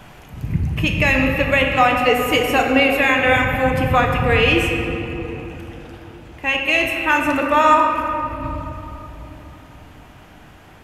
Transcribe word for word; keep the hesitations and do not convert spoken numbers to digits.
Keep going with the red line till it sits up, moves around around forty-five degrees. Okay, good. Hands on the bar.